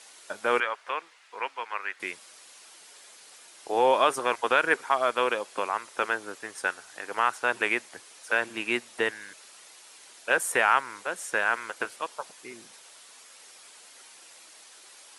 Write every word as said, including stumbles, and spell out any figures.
دوري ابطال اوروبا مرتين، وهو اصغر مدرب حقق دوري ابطال، عنده ثمانية وثلاثين سنة. يا جماعة سهل جدا سهل جدا. بس يا عم بس يا عم انت بتفكر في ايه؟